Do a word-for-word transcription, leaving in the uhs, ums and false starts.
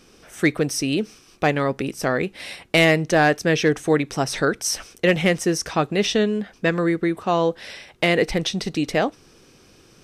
frequency, binaural beat, sorry, and uh, it's measured forty plus hertz. It enhances cognition, memory recall, and attention to detail.